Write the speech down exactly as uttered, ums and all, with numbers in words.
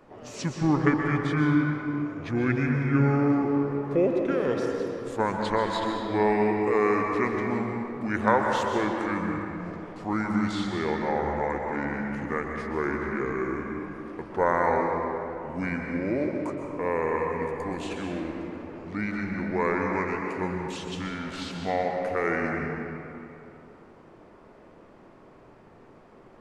Super happy to joining your podcast. Fantastic. Well, uh, gentlemen, we have spoken previously on R N I B Connect Radio about WeWalk, uh, and of course you're leading the way when it comes to SmartCane